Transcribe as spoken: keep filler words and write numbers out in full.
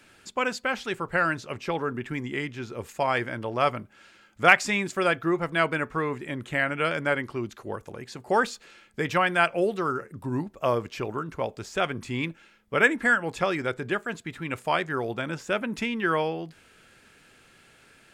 but especially for parents of children between the ages of five and eleven. Vaccines for that group have now been approved in Canada, and that includes Kawartha Lakes. Of course, they join that older group of children, twelve to seventeen, but any parent will tell you that the difference between a five-year-old and a seventeen-year-old